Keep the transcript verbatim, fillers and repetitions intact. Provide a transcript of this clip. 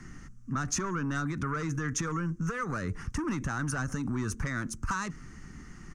My children now get to raise their children their way. Too many times I think we as parents pipe